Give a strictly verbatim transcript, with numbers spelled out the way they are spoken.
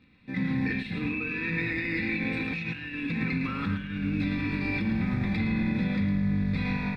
It's too late to change your mind.